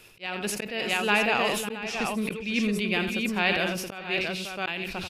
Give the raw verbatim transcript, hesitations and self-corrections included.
Ja, und das Wetter ist ja, leider auch so beschissen geblieben die ganze Zeit. Also es war wirklich einfach